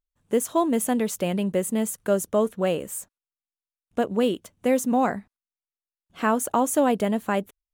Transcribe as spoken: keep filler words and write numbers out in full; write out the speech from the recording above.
This whole misunderstanding business goes both ways. But wait, there's more. House also identified